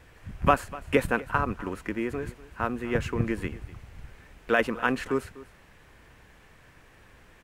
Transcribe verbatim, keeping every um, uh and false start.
Was gestern Abend los gewesen ist, haben Sie ja schon gesehen. Gleich im Anschluss